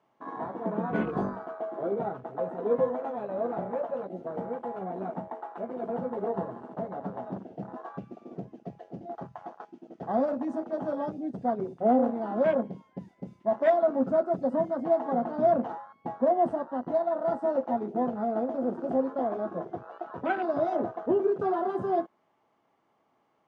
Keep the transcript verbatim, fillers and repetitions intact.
Ah, caray. Oigan, le salió muy buena bailadora. Rétela, compadre, rétela a bailar. Déjenle presta el micrófono. Venga, venga. A ver, dice que es de Long Beach, California. A ver, para todos los muchachos que son nacidos por acá, a ver, ¿cómo zapatea la raza de California? A ver, ahorita se esté solita bailando. Bueno, a ver, un grito a la raza de